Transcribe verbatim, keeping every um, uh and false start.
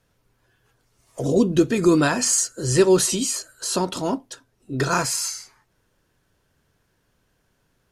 Route de Pégomas, zéro six, cent trente Grasse